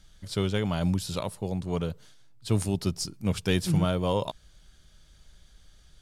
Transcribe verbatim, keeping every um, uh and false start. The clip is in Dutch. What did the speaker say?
het zo zeggen, maar hij moest dus afgerond worden. Zo voelt het nog steeds voor mm-hmm. mij wel.